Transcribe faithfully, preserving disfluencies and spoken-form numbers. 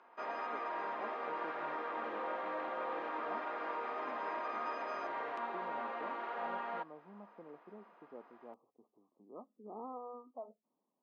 Μαζί μας στην Ελευθερία και τη Ζώτα. Γεια σας και στους δύο. Γεια.